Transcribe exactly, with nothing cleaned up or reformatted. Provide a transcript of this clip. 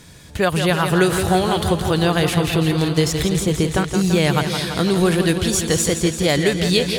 Pleure Gérard Lefranc, l'entrepreneur et champion du monde d'escrime, s'est éteint hier. Un nouveau jeu de piste cet été à Le Billet